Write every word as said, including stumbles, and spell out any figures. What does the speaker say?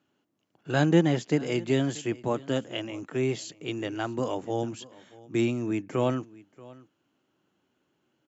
London estate agents reported an increase in the number of homes being withdrawn